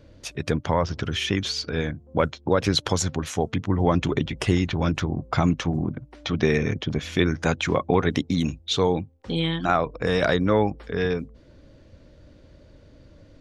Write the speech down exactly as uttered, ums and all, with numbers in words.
it empowers, it reshapes uh, what what is possible for people who want to educate, who want to come to to the to the field that you are already in. So yeah. now uh, I know. Uh,